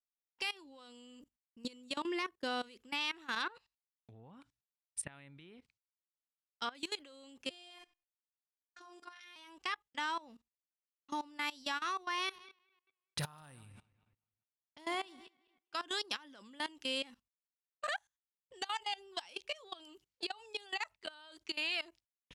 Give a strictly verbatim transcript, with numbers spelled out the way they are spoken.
Cái quần nhìn giống lá cờ Việt Nam hả? Ủa? Sao em biết? Ở dưới đường kia không có ai ăn cắp đâu. Hôm nay gió quá. Trời. Ê, có đứa nhỏ lụm lên kìa. Nó đang vẫy cái quần giống như lá cờ kìa.